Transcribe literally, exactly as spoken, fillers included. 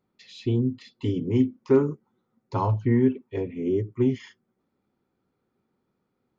sind die Mittel dafür erheblich?